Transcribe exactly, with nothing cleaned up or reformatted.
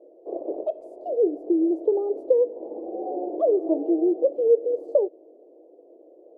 Excuse me, Mister Monster. I was wondering if you would be so